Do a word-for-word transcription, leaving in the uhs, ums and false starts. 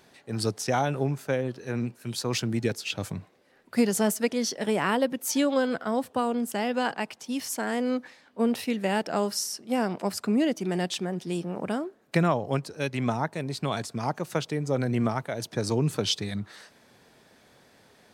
im sozialen Umfeld, im, im Social Media zu schaffen. Okay, das heißt wirklich reale Beziehungen aufbauen, selber aktiv sein und viel Wert aufs, ja, aufs Community Management legen, oder? Genau, und äh, die Marke nicht nur als Marke verstehen, sondern die Marke als Person verstehen.